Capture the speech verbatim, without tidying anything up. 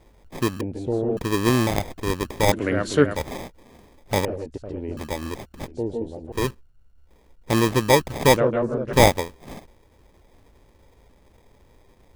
He had been sold to the ringmaster of a travelling circle, having estimated on the disposal number, and was about to set out for travel.